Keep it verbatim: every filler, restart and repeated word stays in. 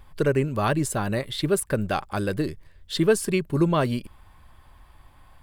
புத்திரரின் வாரிசான ஷிவஸ்கந்தா அல்லது ஷிவஸ்ரீ புலுமாயி.